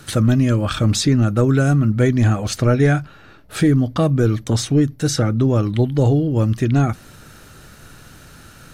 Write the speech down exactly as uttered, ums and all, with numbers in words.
ثمانية وخمسين دولة من بينها أستراليا، في مقابل تصويت تسع دول ضده وامتناع